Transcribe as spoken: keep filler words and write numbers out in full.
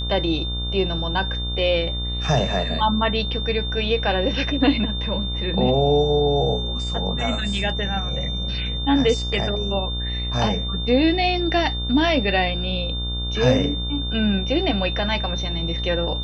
たりっていうのもなくて、はいはいはい。あんまり極力家から出たくないなって思ってるんです。おー、そう暑いのなんす苦手なので。ね。なんですけど、確かに。はあい。の、じゅうねんが前ぐらいに、10はい。年、うん、じゅうねんもいかないかもしれないんですけど、